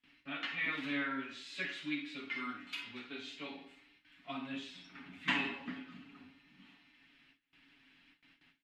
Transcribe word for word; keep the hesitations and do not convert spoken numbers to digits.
That tail there is six weeks of burning with this stove on this fuel load.